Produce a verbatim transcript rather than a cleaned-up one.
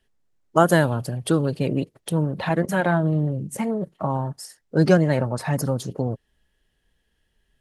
맞아요, 맞아요. 좀 이렇게 위, 좀 다른 사람 생, 어, 의견이나 이런 거 잘 들어주고,